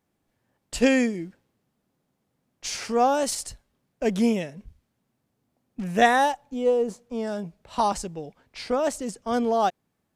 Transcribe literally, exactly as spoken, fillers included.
to trust again. That is impossible. Trust is unlike